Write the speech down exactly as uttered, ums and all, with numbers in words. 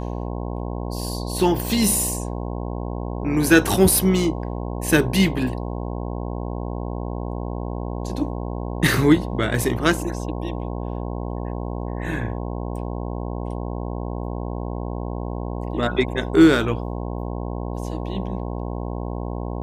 son fils nous a transmis sa Bible. C'est tout? Oui, bah c'est une phrase. C'est Bible. Bah avec un E alors. Sa Bible.